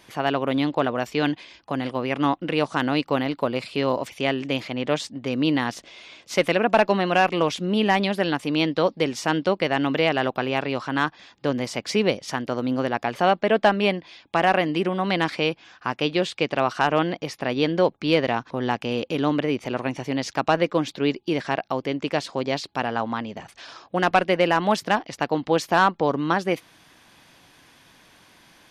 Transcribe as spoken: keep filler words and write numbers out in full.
Zada Logroño, en colaboración con el Gobierno riojano y con el Colegio Oficial de Ingenieros de Minas. Se celebra para conmemorar los mil años del nacimiento del santo que da nombre a la localidad riojana donde se exhibe, Santo Domingo de la Calzada, pero también para rendir un homenaje a aquellos que trabajaron extrayendo piedra, con la que el hombre, dice la organización, es capaz de construir y dejar auténticas joyas para la humanidad. Una parte de la muestra está compuesta por más de